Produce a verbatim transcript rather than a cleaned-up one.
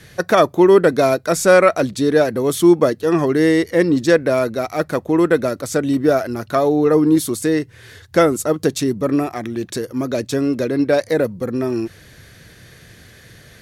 Aka koro daga kasar Algeria da wasu bakin haure 'yan Nijar daga aka koro daga kasar Libya na kawo rauni sosai kan tsabtace birnin Arlit, magajin garin da'irar birnin.